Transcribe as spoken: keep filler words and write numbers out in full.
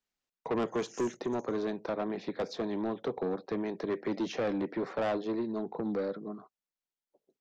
come quest'ultimo presenta ramificazioni molto corte mentre i pedicelli più fragili non convergono.